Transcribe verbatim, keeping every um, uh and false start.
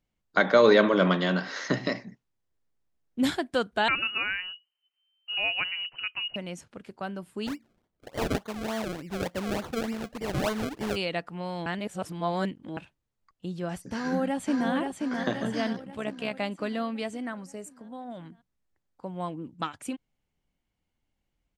Acá odiamos la mañana. No, total en eso, porque cuando fui, era como, yo ya tenía que venir a querer dormir, y era como, "Man, eso es mon". Y yo hasta ahora cenar, cenar, oigan, por aquí acá en Colombia cenamos es como, como un máximo